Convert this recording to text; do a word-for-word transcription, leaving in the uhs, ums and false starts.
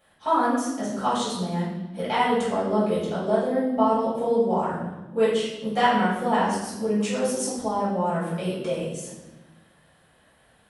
Hans, as a cautious man, had added to our luggage a leathern bottle full of water, which, with that in our flasks, would ensure us a supply of water for eight days.